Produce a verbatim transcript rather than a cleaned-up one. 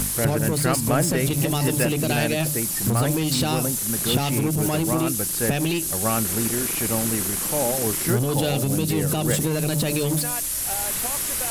President Trump Monday hinted that the United States might be willing to negotiate with Iran, but said Iran's leaders should only recall or should call when they are ready.